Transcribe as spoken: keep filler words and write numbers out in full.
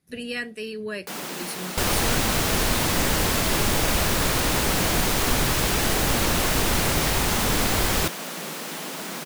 brillante y hueco.